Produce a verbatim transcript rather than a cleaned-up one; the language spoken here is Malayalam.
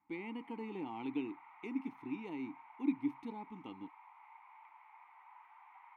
പേനക്കടയിലെ ആളുകൾ എനിക്ക് ഫ്രീ ആയി ഒരു ഗിഫ്റ്റ് റാപ്പും തന്നു.